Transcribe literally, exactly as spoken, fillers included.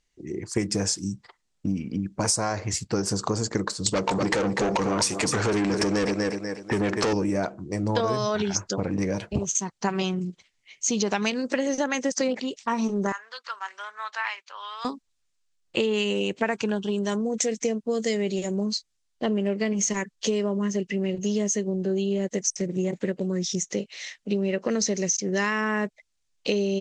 eh, fechas y, y, y pasajes y todas esas cosas, creo que esto nos va a complicar un poco, ¿no? Así que es preferible tener, tener, tener, tener todo ya en orden todo listo. Para llegar. Exactamente. Sí, yo también precisamente estoy aquí agendando, tomando nota de todo, eh, para que nos rinda mucho el tiempo. Deberíamos también organizar qué vamos a hacer el primer día, segundo día, tercer día, pero como dijiste, primero conocer la ciudad, eh,